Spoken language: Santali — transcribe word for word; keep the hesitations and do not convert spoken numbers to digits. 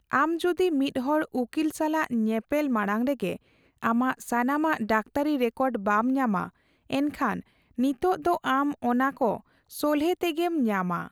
ᱟᱢ ᱡᱩᱫᱤ ᱢᱤᱫᱦᱚᱲ ᱩᱠᱤᱞ ᱥᱟᱞᱟᱜ ᱧᱮᱯᱮᱞ ᱢᱟᱲᱟᱝ ᱨᱮᱜᱮ ᱟᱢᱟᱜ ᱥᱟᱱᱟᱢᱟᱜ ᱰᱟᱠᱛᱟᱨᱤ ᱨᱮᱠᱚᱨᱰ ᱵᱟᱢ ᱧᱟᱢᱟ, ᱮᱱᱠᱷᱟᱱ ᱱᱤᱛᱚᱜ ᱫᱚ ᱟᱢ ᱚᱱᱟ ᱠᱚ ᱥᱚᱞᱦᱮ ᱛᱮᱜᱮᱢ ᱧᱟᱢᱟ ᱾